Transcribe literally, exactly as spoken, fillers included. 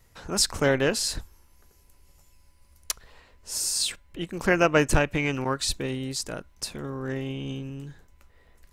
Let's clear this. You can clear that by typing in workspace.terrain